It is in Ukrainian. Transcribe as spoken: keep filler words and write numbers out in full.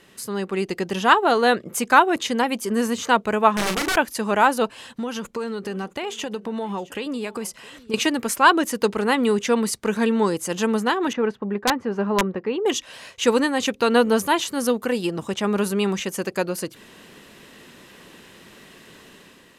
основної політики держави, але цікаво, чи навіть незначна перевага на виборах цього разу може вплинути на те, що допомога Україні якось, якщо не послабиться, то принаймні у чомусь пригальмується. Адже ми знаємо, що у республіканців загалом такий імідж, що вони начебто неоднозначно за Україну, хоча ми розуміємо, що це така досить